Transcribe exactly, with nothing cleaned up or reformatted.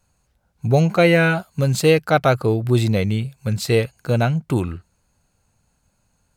बंकाइआ मोनसे काटाखौ बुजिनायनि मोनसे गोनां टुल।